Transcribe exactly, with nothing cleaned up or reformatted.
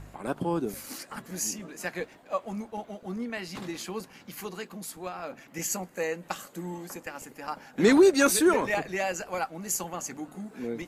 par la prod. Impossible. C'est-à-dire qu'on on, on, on imagine des choses, il faudrait qu'on soit des centaines partout, et cetera, et cetera. Mais oui, bien sûr. Les, les, les hasards, voilà, on est cent vingt, c'est beaucoup, ouais. mais